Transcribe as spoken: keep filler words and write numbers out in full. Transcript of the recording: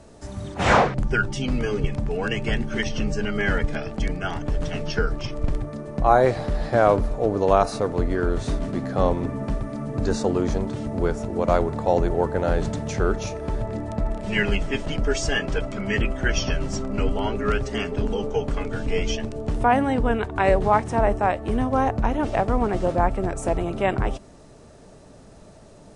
thirteen million born-again Christians in America do not attend church. I have, over the last several years, become disillusioned with what I would call the organized church. Nearly fifty percent of committed Christians no longer attend a local congregation. Finally, when I walked out, I thought, you know what? I don't ever want to go back in that setting again. I